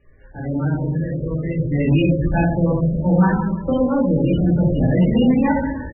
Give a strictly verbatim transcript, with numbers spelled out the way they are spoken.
Además, entonces, de diez casos o más, todos de origen social. En primer lugar,